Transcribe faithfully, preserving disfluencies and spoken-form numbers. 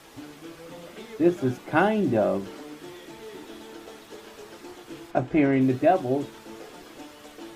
This is kind of appearing the devil